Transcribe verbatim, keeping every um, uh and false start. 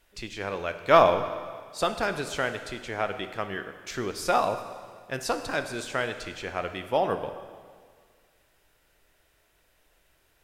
teach you how to let go. Sometimes it's trying to teach you how to become your truest self, and sometimes it's trying to teach you how to be vulnerable.